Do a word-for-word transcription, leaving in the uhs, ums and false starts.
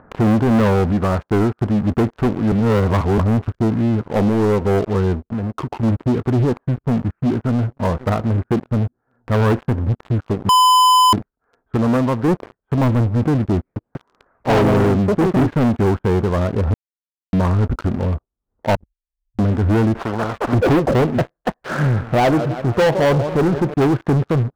tænkte, når vi var afsted, fordi vi begge to hjemme var på mange forskellige områder, hvor øh, man kunne kommunikere på det her tidspunkt i firserne og starten af halvfemserne. Der var ikke satellittelefon. Så når man var væk, så var man vitterligt væk. Og øh, det, det som Joe sagde, det var, at jeg var meget bekymret. Og man kan høre lidt senere. Det er god grund. Ja, det, det står for en stemme til Joe Stimson.